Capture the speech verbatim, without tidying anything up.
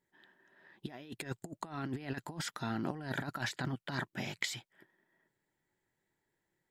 Ja eikö kukaan vielä koskaan ole rakastanut tarpeeksi?